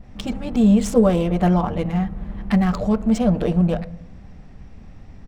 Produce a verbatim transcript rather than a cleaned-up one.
คิดไม่ดีซวยไปตลอดเลยนะอนาคตไม่ใช่ของตัวเองคนเดียว